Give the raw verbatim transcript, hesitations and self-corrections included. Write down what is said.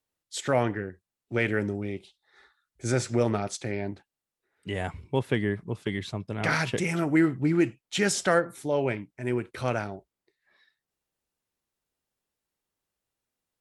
stronger later in the week, because this will not stand. Yeah, we'll figure we'll figure something out. God Check. damn it, we we would just start flowing and it would cut out.